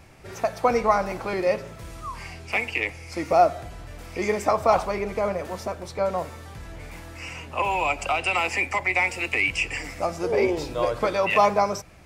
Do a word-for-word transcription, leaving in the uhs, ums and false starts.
twenty grand included. Thank you. Superb. Who are you going to tell first? Where are you going to go in it? What's that? What's going on? Oh, I, I don't know. I think probably down to the beach. Down to the beach. Ooh, nice. Quick little yeah. burn down the